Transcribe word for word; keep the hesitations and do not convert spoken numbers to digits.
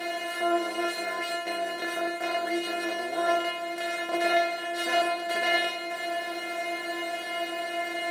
for listeners in the different uh, regions of the world. Okay, so today